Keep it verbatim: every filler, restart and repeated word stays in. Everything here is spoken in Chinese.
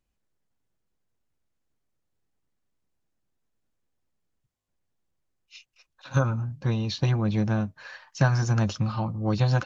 对，所以我觉得这样是真的挺好的。我就是